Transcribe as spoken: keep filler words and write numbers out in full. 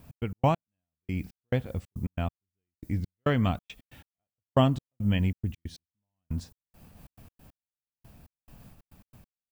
But right now, the threat of foot and mouth disease is very much at the front of many producers' minds.